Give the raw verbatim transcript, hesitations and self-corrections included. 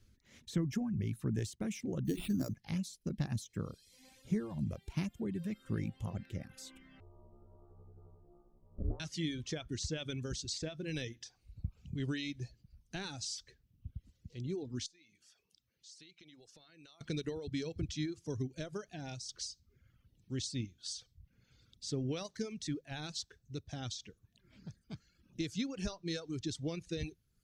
So join me for this special edition of Ask the Pastor here on the Pathway to Victory podcast. Matthew chapter seven, verses seven and eight, we read, "Ask, and you will receive. Seek, and you will find. Knock, and the door will be open to you. For whoever asks, receives." So welcome to Ask the Pastor. If you would help me out with just one thing,